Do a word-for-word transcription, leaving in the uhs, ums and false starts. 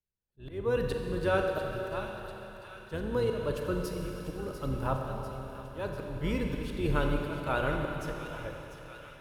Labour जन्मजात अंधता, जन्म या बचपन से ही पूर्ण अंधापन या गंभीर दृष्टि हानि का कारण बन सकता है।